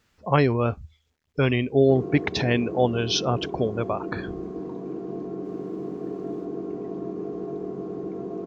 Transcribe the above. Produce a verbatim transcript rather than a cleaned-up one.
Iowa, earning all Big Ten honors at cornerback.